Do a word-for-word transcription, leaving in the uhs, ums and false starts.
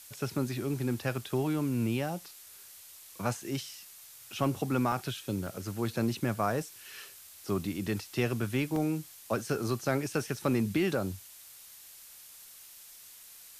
dass man sich irgendwie einem Territorium nähert, was ich schon problematisch finde. Also wo ich dann nicht mehr weiß, so die identitäre Bewegung, sozusagen ist das jetzt von den Bildern